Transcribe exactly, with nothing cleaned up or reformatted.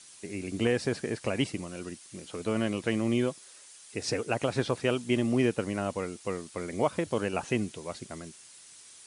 el inglés es, es clarísimo, en el, sobre todo en el Reino Unido, que se, la clase social viene muy determinada por el, por, por el lenguaje, por el acento, básicamente.